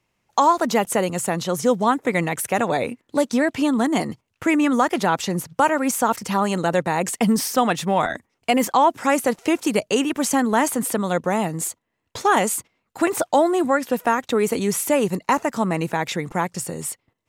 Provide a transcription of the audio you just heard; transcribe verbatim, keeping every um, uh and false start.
All the jet-setting essentials you'll want for your next getaway, like European linen, premium luggage options, buttery soft Italian leather bags, and so much more. And is all priced at fifty to eighty percent less than similar brands. Plus, Quince only works with factories that use safe and ethical manufacturing practices.